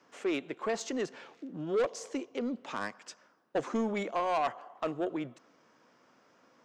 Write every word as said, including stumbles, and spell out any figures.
fate. The question is, what's the impact of who we are and what we do